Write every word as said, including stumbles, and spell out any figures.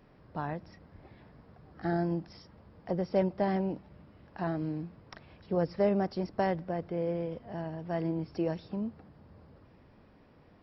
part, and at the same time um, he was very much inspired by the uh, violinist Joachim.